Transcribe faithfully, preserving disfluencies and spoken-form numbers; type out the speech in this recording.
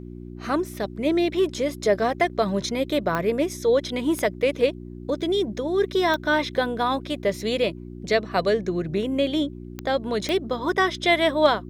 हम सपने में भी जिस जगह तक पहुँचने के बारे में सोच नहीं सकते थे, उतनी दूर की आकाशगंगाओं की तस्वीरें जब हबल दूरबीन ने लीं तब मुझे बहुत आश्चर्य हुआ।